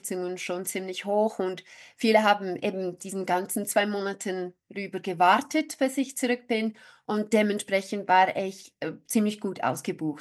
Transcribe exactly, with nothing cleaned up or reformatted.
schon ziemlich hoch und viele haben eben diesen ganzen zwei Monaten drüber gewartet, bis ich zurück bin und dementsprechend war ich äh, ziemlich gut ausgebucht.